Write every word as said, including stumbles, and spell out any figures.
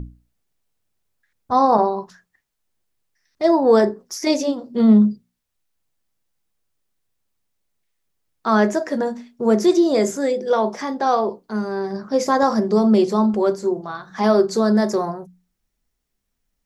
哦，哎，我最近嗯。啊，这可能我最近也是老看到，嗯、会刷到很多美妆博主嘛，还有做那种